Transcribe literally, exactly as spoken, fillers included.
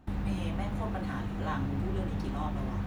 เมย์แม่งโคตรปัญหาหลังพูดเรื่องนี้กี่รอบแล้ววะ